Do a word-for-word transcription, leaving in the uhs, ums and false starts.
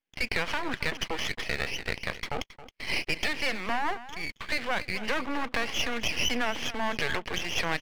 c'est que Raoul Castro succède à Fidel Castro. Et deuxièmement, il prévoit une augmentation du financement de l'opposition